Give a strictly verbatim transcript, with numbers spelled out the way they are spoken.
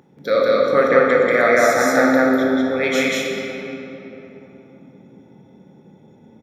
The product of their standard operation.